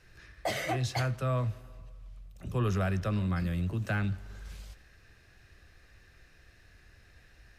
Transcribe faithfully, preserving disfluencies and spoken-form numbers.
És hát a kolozsvári tanulmányaink után